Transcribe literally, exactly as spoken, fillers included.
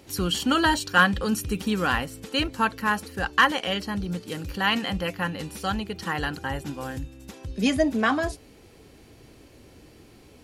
zu Schnuller, Strand und Sticky Rice, dem Podcast für alle Eltern, die mit ihren kleinen Entdeckern ins sonnige Thailand reisen wollen. Wir sind Mamas